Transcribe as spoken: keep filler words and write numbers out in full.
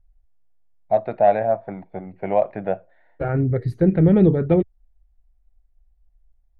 حطت عليها في ال... في, ال... في الوقت ده. عن باكستان تماما وبقت دوله.